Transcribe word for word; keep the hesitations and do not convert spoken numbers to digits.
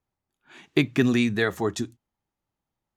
It can lead, therefore, to